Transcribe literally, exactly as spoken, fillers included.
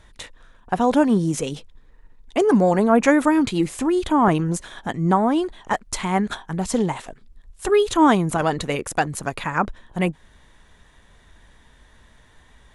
I felt uneasy. In the morning I drove round to you three times, at nine, at ten, and at eleven. Three times I went to the expense of a cab, and I